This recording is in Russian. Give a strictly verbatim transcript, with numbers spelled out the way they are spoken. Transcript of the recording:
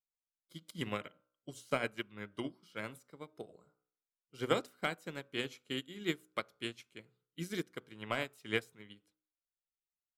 Кикимора – усадебный дух женского пола. Живет в хате на печке или в подпечке, изредка принимает телесный вид.